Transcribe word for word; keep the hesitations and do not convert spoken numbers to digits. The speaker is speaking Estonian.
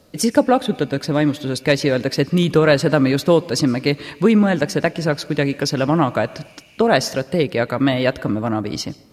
Et siis ka plaksutatakse vaimustusest käsi, öeldakse, et nii tore, seda me just ootasimegi. Või mõeldakse, et äkki saaks kuidagi ikka selle vanaga, et tore strateegia, aga me jätkame vana viisi.